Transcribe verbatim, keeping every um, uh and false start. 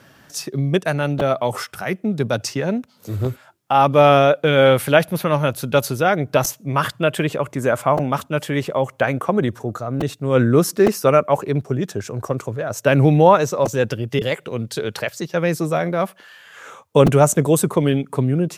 miteinander auch streiten, debattieren. Mhm. Aber äh, vielleicht muss man auch dazu, dazu sagen, das macht natürlich auch, diese Erfahrung macht natürlich auch dein Comedy-Programm nicht nur lustig, sondern auch eben politisch und kontrovers. Dein Humor ist auch sehr direkt und äh, treffsicher, wenn ich so sagen darf. Und du hast eine große Community